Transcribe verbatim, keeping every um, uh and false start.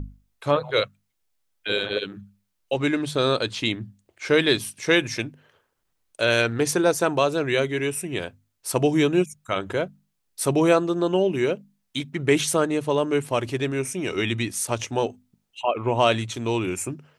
Kanka, e, o bölümü sana açayım. Şöyle şöyle düşün. E, mesela sen bazen rüya görüyorsun ya. Sabah uyanıyorsun kanka. Sabah uyandığında ne oluyor? İlk bir beş saniye falan böyle fark edemiyorsun ya. Öyle bir saçma ha- ruh hali içinde oluyorsun.